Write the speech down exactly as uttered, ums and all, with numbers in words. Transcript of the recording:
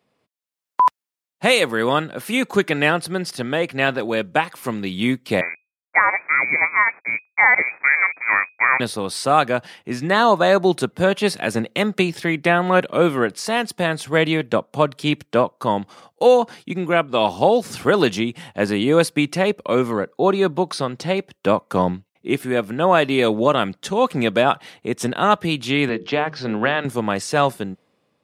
Hey everyone, a few quick announcements to make now that we're back from the U K. Dinosaur Saga is now available to purchase as an M P three download over at sans pants radio dot podkeep dot com, or you can grab the whole trilogy as a U S B tape over at audiobooks on tape dot com. If you have no idea what I'm talking about, it's an R P G that Jackson ran for myself and